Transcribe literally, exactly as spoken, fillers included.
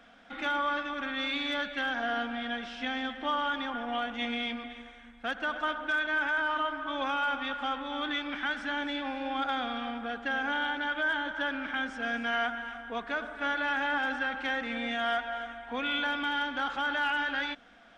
وذريتها من الشيطان الرجيم فتقبلها ربها بقبول حسن وأنبتها نباتا حسنا وكفلها زكريا كلما دخل عليه